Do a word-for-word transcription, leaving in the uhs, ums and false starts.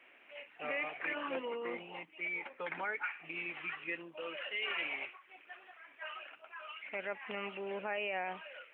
Sabi kasi ni Tito Mark, bibigyan daw siya eh. Sarap ng buhay ah.